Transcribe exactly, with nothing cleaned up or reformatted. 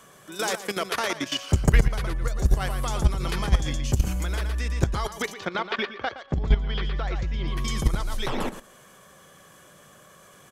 Life in a pie dish. Bring back the rebel five thousand on the mileage. Man, I did that, I whipped and I flipped packs. Only really started seeing peas when I flipped.